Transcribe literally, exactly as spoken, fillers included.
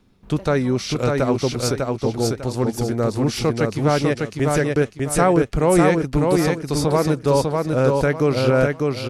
Tutaj już Tutaj te autobusy, te autobusy mogą pozwolić sobie na dłuższe oczekiwanie, więc jakby więc cały projekt był dostosowany do, do tego, że, tego, że